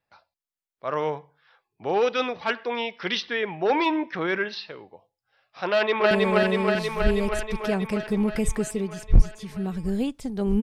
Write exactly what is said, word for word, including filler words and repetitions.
바로 모든 활동이 그리스도의 몸인 교회를 세우고 하나님을 하나님을 하나님을 하나님을 expliquer en quelques mots qu'est-ce que c'est le dispositif Marguerite. Donc